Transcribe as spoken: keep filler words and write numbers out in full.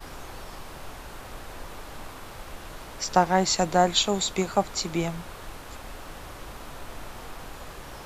старайся дальше успехов тебе